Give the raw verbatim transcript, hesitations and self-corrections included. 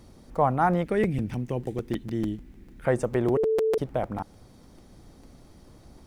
ก่อนหน้านี้ก็ยังเห็นทำตัวปกติดีใครจะไปรู้คิดแบบนั้น